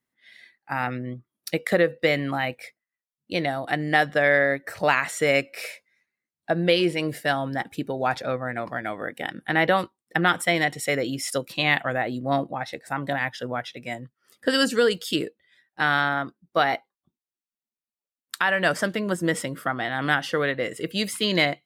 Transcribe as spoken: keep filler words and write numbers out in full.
Um, it could have been like, you know, another classic, amazing film that people watch over and over and over again. And I don't, I'm not saying that to say that you still can't or that you won't watch it, because I'm going to actually watch it again because it was really cute. Um, but I don't know, something was missing from it. And I'm not sure what it is. If you've seen it,